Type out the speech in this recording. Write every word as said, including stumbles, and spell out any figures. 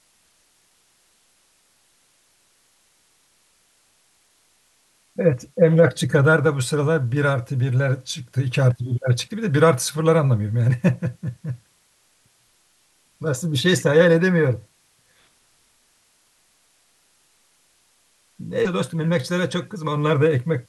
Evet, emlakçı kadar da bu sıralar bir artı birler çıktı, iki artı birler çıktı. Bir de bir artı sıfırlar anlamıyorum yani. Nasıl bir şeyse hayal edemiyorum. Neyse dostum, emlakçılara çok kızma. Onlar da ekmek